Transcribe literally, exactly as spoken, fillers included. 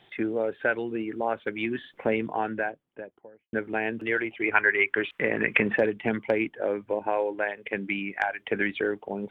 to uh, settle the loss of use claim on that, that portion of land, nearly three hundred acres, and it can set a template of uh, how land can be added to the reserve going